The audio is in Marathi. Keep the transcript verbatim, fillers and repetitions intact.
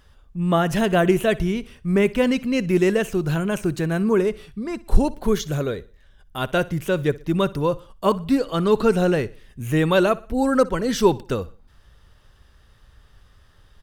माझ्या गाडीसाठी मेकॅनिकने दिलेल्या सुधारणा सूचनांमुळे मी खूप खुश झालोय. आता तिचं व्यक्तिमत्व अगदी अनोखं झालंय जे मला पूर्णपणे शोभतं.